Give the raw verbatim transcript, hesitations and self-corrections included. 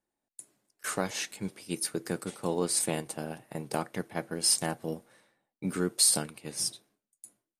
Crush competes with Coca-Cola's Fanta and Doctor Pepper's Snapple Group's Sunkist.